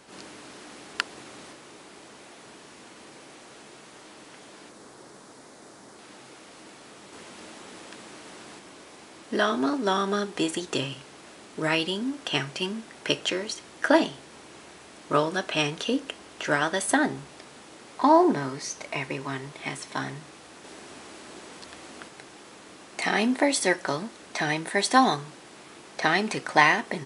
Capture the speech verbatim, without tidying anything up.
Llama Llama Busy Day. Writing, counting, pictures, clay. Roll a pancake, draw the sun. Almost everyone has fun. Time for circle, time for song. Time to clap and